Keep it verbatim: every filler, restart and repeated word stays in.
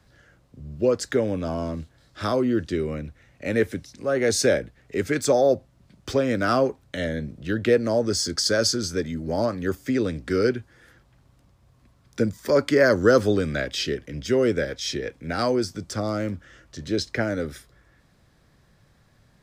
what's going on, how you're doing. And if it's, like I said, if it's all playing out and you're getting all the successes that you want and you're feeling good, then fuck yeah, revel in that shit. Enjoy that shit. Now is the time to just kind of